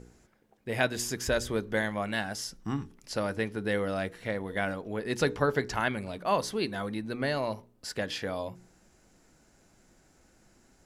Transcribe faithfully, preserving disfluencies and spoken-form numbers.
they had this success with Baron von Ness. Mm. So I think that they were like, okay, we got to, it's like perfect timing. Like, oh, sweet. Now we need the male sketch show.